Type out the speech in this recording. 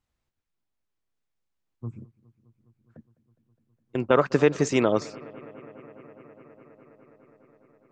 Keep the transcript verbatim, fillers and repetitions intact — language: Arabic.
انت رحت فين في سينا اصلا؟